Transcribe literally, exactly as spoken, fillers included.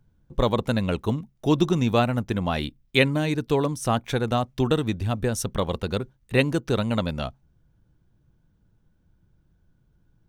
പ്രവർത്തനങ്ങൾക്കും കൊതുകു നിവാരണത്തിനുമായി എണ്ണായിരത്തോളം സാക്ഷരതാ തുടർ വിദ്യാഭ്യാസ പ്രവർത്തകർ രംഗത്തിറങ്ങണമെന്ന്